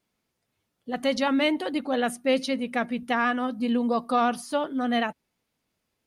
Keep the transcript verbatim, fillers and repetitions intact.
L'atteggiamento di quella specie di capitano di lungo corso non era